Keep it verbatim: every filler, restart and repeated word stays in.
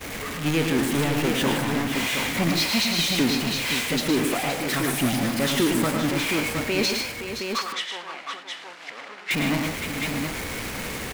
业主 C I 备受 fantastic student that stood for active treatment, that stood for the best, best, best,